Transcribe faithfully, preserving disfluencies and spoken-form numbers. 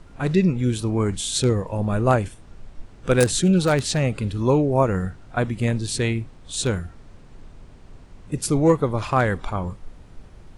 I didn't use the word sir all my life, but as soon as I sank into low water, I began to say sir. It's the work of a higher power.